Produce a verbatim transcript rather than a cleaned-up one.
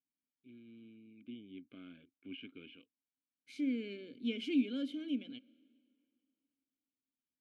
嗯，另一半不是歌手。是，也是娱乐圈里面的人。